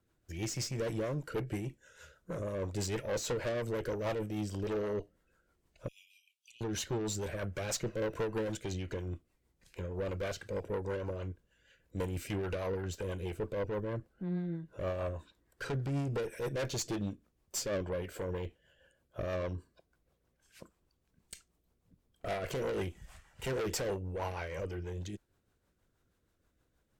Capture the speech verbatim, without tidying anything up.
the A C C that young? Could be. Um, does it also have like a lot of these little uh, little schools that have basketball programs because you can, you know, run a basketball program on many fewer dollars than a football program? Mm. Uh, could be, but that just didn't sound right for me. Um, uh, I can't really can't really tell why, other than just